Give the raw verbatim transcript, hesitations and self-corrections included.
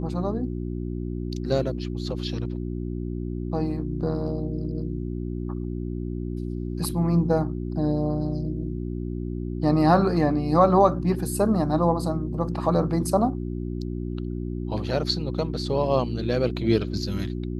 شلبي؟ لا لا، مش مصطفى شلبي. طيب آه، اسمه مين ده؟ آه، يعني هل يعني هو اللي هو كبير في السن؟ يعني هل هو مثلا دلوقتي حوالي أربعين سنة؟ هو مش عارف سنه كام، بس هو اه من اللعيبه الكبيره في الزمالك.